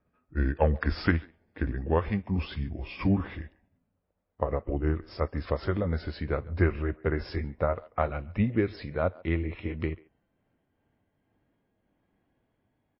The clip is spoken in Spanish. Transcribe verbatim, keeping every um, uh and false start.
Eh, aunque sé que el lenguaje inclusivo surge para poder satisfacer la necesidad de representar a la diversidad L G B T.